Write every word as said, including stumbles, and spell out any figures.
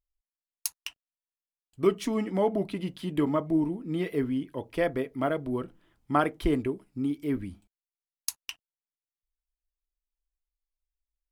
Dho chuny ma obuki gi kido ma buru nie e wi okebe marabuor mar kendo ni e wi